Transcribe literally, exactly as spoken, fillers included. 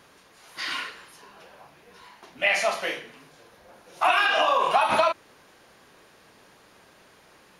Masser af spil. Kom, kom!